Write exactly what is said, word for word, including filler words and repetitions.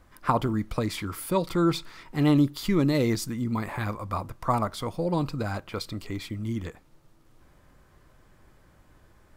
how to replace your filters, and any Q and A's that you might have about the product. So hold on to that just in case you need it.